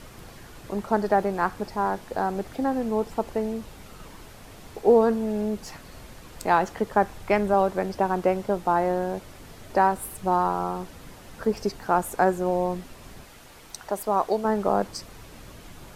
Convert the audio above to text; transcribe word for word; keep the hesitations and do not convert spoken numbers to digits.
und konnte da den Nachmittag äh, mit Kindern in Not verbringen. Und ja, ich kriege gerade Gänsehaut, wenn ich daran denke, weil das war richtig krass. Also das war, oh mein Gott,